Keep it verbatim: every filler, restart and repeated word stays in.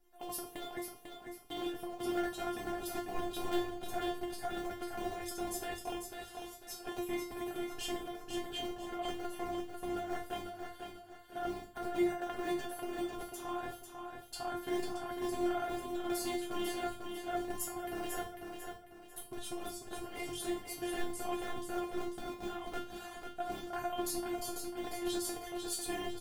Which was